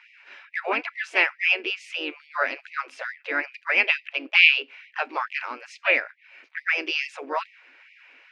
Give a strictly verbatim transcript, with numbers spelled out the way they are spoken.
Going to present Randy Seymour in concert during the grand opening day of Market on the Square. Randy is a world